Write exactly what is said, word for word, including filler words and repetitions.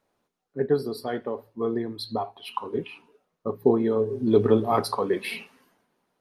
It is the site of Williams Baptist College, a four-year liberal arts college.